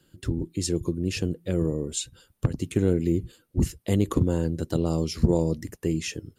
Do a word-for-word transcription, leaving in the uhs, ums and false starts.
to is recognition errors, particularly with any command that allows raw dictation.